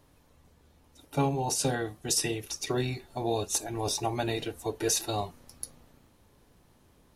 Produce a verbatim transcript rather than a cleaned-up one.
The film also received three awards and was nominated for Best Film.